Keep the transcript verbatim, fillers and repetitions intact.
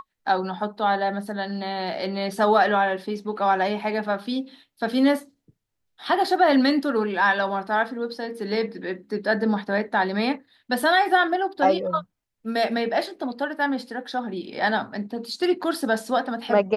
او نحطه على مثلا آه، نسوق له على الفيسبوك او على اي حاجه. ففي ففي ناس حاجه شبه المنتور وال- لو ما تعرفي الويب سايتس اللي هي بت- بت- بتقدم محتويات تعليميه. بس انا عايزه اعمله بطريقه ايوه، ما, ما يبقاش انت مضطر تعمل اشتراك شهري. انا انت تشتري الكورس بس وقت ما تحب.